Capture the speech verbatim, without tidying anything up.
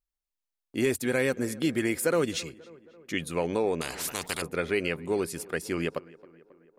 Есть вероятность гибели их сородичей. Чуть взволнованно, с нотой раздражения в голосе спросил я.